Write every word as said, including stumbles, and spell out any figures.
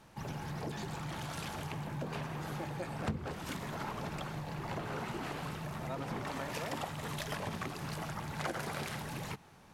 Para mas kita main, right?